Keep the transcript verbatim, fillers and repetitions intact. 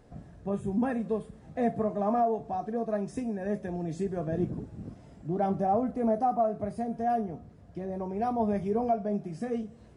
Por sus méritos es proclamado patriota insigne de este municipio de Perico. Durante la última etapa del presente año, que denominamos de Girón al veintiséis,